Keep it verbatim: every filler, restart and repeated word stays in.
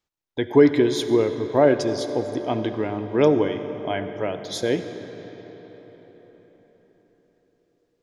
The Quakers were proprietors of the Underground Railway, I am proud to say.